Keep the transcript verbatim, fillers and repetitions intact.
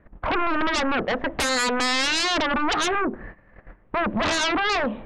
คุณยังไม่หมดราชการนะเราเรียนหยุดยาวด้วย